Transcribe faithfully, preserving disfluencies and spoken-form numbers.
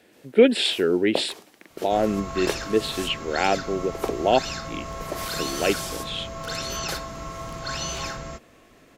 Good sir, responded Missus Rattle with lofty politeness.